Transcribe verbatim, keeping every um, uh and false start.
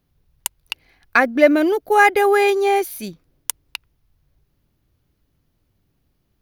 Agblemenuku aɖewoe nye esi.